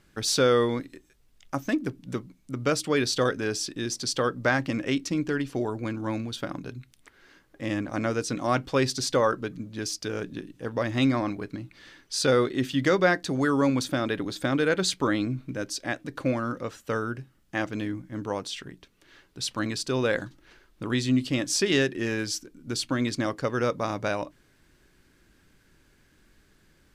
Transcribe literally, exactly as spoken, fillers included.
So I think the, the, the best way to start this is to start back in eighteen thirty-four when Rome was founded. And I know that's an odd place to start, but just uh, everybody hang on with me. So if you go back to where Rome was founded, it was founded at a spring that's at the corner of third Avenue and Broad Street. The spring is still there. The reason you can't see it is the spring is now covered up by about